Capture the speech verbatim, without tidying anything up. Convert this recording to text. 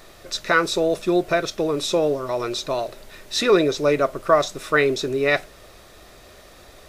Its console, fuel pedestal, and solar all installed. Ceiling is laid up across the frames in the aft